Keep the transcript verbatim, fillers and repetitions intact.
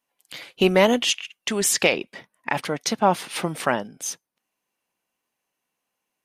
He managed to escape after a tip-off from friends.